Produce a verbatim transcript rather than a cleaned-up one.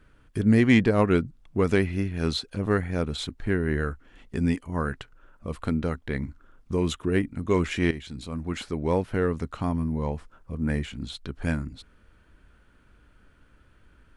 It may be doubted whether he has ever had a superior in the art of conducting those great negotiations on which the welfare of the Commonwealth of Nations depends.